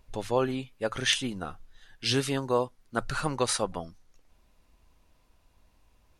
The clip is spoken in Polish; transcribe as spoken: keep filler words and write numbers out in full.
powoli, jak roślina, żywię go, napycham go sobą.